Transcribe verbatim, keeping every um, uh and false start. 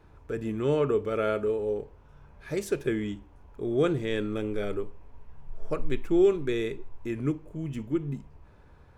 ɓadinoɗo baraɗo o hayso tawi won hen nangaɗo hoɗɓe toon ɓe e nokkuji goɗɗi